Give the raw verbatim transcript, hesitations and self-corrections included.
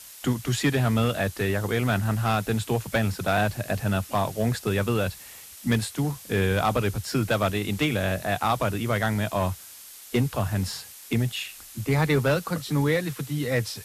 Du, du siger det her med, at uh, Jakob Ellemann, han har den store forbandelse, der er, at, at han er fra Rungsted. Jeg ved, at mens du øh, arbejdede i partiet, der var det en del af, af arbejdet, I var i gang med at ændre hans image. Det har det jo været kontinuerligt, fordi at